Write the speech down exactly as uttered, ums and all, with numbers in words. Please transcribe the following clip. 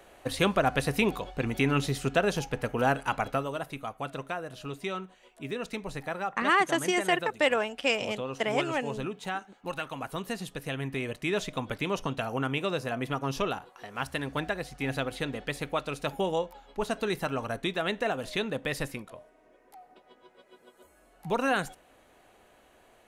versión para P S cinco, permitiéndonos disfrutar de su espectacular apartado gráfico a cuatro K de resolución y de unos tiempos de carga prácticamente anecdóticos. Ah, esa sí de cerca, pero ¿en qué? Como todos los buenos juegos de lucha, Mortal Kombat once es especialmente divertido si competimos contra algún amigo desde la misma consola. Además, ten en cuenta que si tienes la versión de P S cuatro de este juego, puedes actualizarlo gratuitamente a la versión de P S cinco. Borderlands